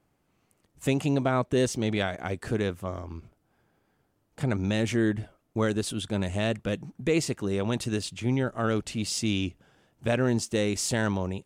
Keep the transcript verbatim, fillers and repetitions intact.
thinking about this. Maybe I, I could have um, kind of measured where this was going to head. But basically, I went to this Junior R O T C Veterans Day ceremony